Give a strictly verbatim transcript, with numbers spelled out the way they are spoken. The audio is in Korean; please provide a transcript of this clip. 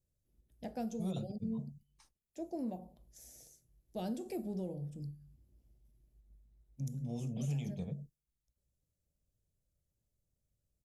약간 좀 왜 안 좋아? 멍, 조금 막 뭐 안 좋게 보더라고 좀. 무슨 무슨 이유 어쨌든 때문에?